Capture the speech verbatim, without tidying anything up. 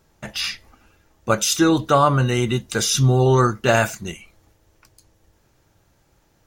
but still dominated the smaller Daphne.